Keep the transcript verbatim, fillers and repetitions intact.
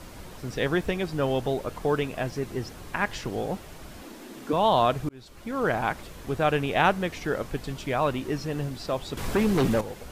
Since everything is knowable according as it is actual, God, who is pure act, without any admixture of potentiality, is in himself supremely knowable.